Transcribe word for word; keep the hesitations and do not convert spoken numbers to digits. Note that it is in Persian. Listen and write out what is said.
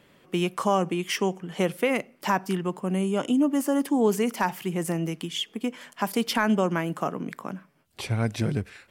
به یک کار، به یک شغل، حرفه تبدیل بکنه یا اینو بذاره تو حوزه تفریح زندگیش، بگه هفته چند بار من این کارو میکنم. چقدر جالب.